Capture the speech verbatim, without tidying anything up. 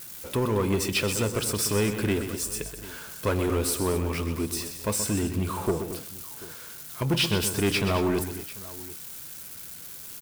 которого я сейчас заперся в своей крепости, планируя свой, может быть, последний ход. Обычная встреча на улице.